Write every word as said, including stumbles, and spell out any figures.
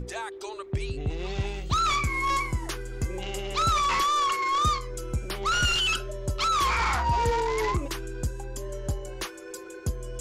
Doc on the beat.